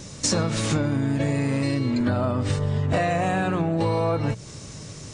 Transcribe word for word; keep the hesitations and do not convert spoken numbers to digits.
Suffered enough and a war with